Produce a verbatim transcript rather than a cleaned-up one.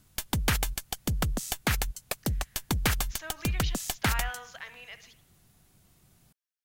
So leadership styles, I mean, it's a